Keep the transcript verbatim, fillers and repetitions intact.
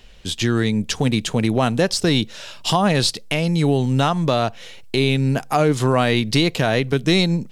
during twenty twenty-one. That's the highest annual number in over a decade. But then